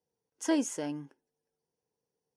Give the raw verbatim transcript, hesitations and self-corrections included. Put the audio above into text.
Chasing.